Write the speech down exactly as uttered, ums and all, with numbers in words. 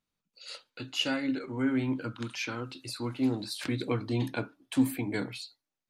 A child wearing a blue shirt is walking on the street holding up two fingers.